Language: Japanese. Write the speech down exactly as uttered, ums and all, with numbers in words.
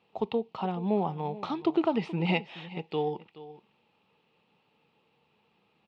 ことからも、あの監督がですね、えっと